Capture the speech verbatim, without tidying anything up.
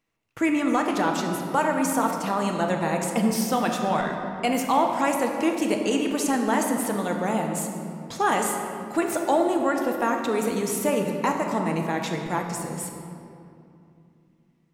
Premium luggage options, buttery soft Italian leather bags, and so much more. And is all priced at fifty to eighty percent less than similar brands. Plus, Quince only works with factories that use safe, ethical manufacturing practices.